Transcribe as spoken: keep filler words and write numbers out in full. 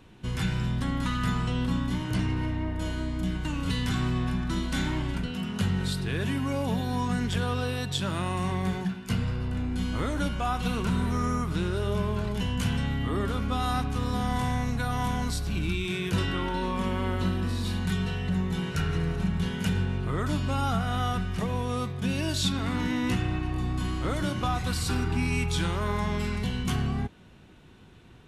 Steady rolling Jelly John, heard about the Hooverville, heard about the long gone stevedores, heard about Prohibition, heard about the Silky John.